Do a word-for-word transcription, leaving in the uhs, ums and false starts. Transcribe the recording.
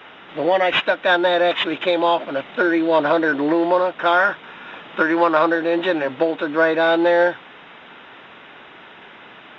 The one I stuck on that actually came off in a thirty-one hundred Lumina car, thirty-one hundred engine. They're bolted right on there.